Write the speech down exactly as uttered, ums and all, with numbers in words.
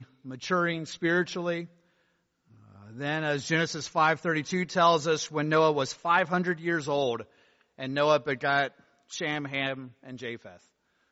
maturing spiritually. Uh, then, as Genesis five thirty-two tells us, when Noah was five hundred years old, and Noah begot Shem, Ham, and Japheth.